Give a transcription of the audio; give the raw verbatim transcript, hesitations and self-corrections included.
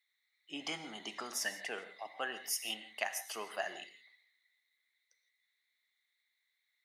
Eden Medical Center operates in Castro Valley.